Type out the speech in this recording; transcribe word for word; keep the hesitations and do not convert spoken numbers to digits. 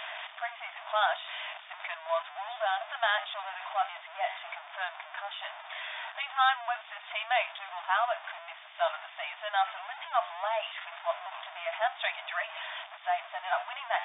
Pre-season clash. Simpkin was ruled out of the match, although the club is yet to confirm concussion. Meantime, Webster's teammate Dougal Howard could miss the start of the season after limping off late with what looked to be a hamstring injury. The Saints ended up winning that